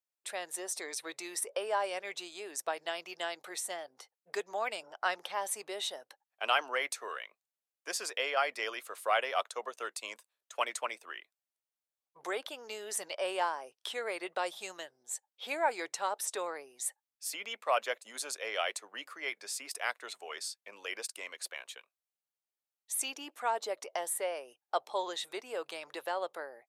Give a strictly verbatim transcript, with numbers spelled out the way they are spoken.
Transistors reduce A I energy use by ninety-nine percent. Good morning, I'm Cassie Bishop. And I'm Ray Turing. This is A I Daily for Friday, October thirteenth, twenty twenty-three. Breaking news in A I, curated by humans. Here are your top stories. C D Projekt uses A I to recreate deceased actor's voice in latest game expansion. C D Projekt S A, a Polish video game developer,